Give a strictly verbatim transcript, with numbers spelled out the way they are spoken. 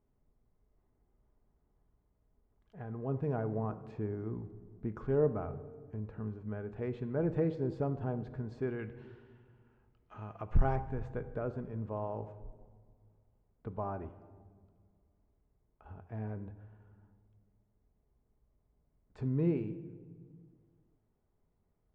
And one thing I want to be clear about in terms of meditation, meditation is sometimes considered uh, a practice that doesn't involve the body. Uh, and to me,